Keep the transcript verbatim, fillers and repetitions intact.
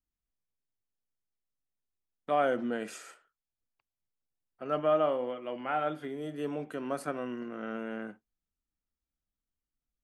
طيب ماشي. انا بقى لو لو معايا الف جنيه دي ممكن مثلا،